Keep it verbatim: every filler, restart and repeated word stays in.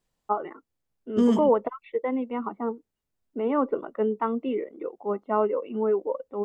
漂亮。嗯，不过嗯我当时在那边好像没有怎么跟当地人有过交流，因为我都